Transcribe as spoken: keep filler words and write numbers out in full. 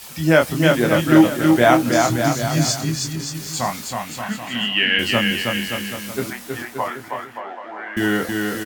de her familier, der blev verdens rigeste, sådan, sådan, hyggelige, sådan, sådan, sådan, sådan,